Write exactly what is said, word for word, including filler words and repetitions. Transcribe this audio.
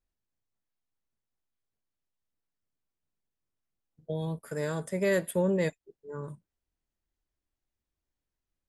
어, 그래요. 되게 좋은 내용이네요.